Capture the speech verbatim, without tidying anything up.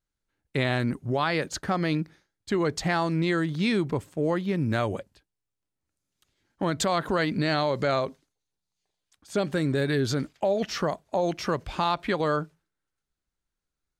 and why it's coming to a town near you before you know it. I want to talk right now about something that is an ultra, ultra popular